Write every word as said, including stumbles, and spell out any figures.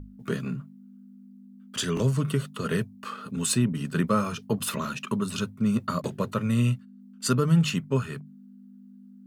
skupin. Při lovu těchto ryb musí být rybář obzvlášť obezřetný a opatrný, sebemenší pohyb